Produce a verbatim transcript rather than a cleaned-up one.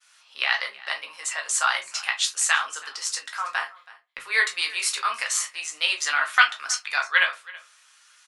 he added, bending his head aside to catch the sounds of the distant combat. If we are to be of use to Uncas, these knaves in our front must be got rid of.